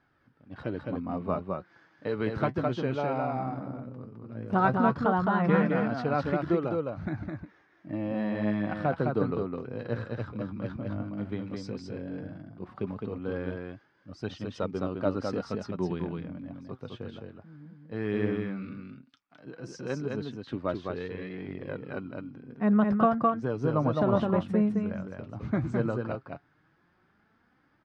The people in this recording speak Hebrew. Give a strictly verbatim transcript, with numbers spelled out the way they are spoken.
אני חלק מהמאבק. והתחלתם בשאלה... זרקנו אותך למים. כן, השאלה הכי גדולה. אחת הגדולות. איך מביאים נושא, הופכים אותו לנושא שנמצא במרכז השיח הציבורי. אני מניח זאת השאלה. אין לזה תשובה ש... אין מתכון? זה לא משהו. זה לא כך.